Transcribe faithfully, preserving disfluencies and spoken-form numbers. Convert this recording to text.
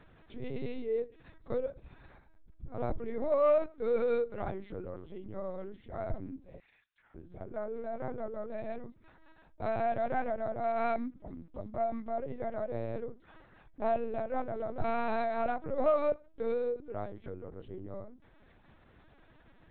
Rabbio, raggio del Signore, Sante, la la la la la la la, la la la la la la, pam pam pam pari la la la la la la la la, raggio del Signore.